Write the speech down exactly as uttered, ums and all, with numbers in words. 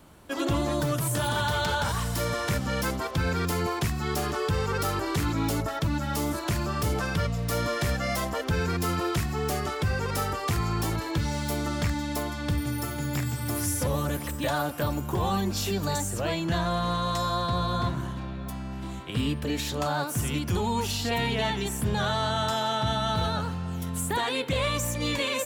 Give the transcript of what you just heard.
В сорок пятом кончилась война, и пришла цветущая весна. Стали песни весь